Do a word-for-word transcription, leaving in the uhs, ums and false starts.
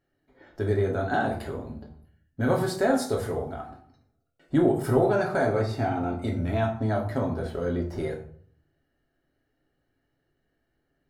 då vi redan är kund. Men varför ställs då frågan? Jo, frågan är själva kärnan i mätning av kunders lojalitet.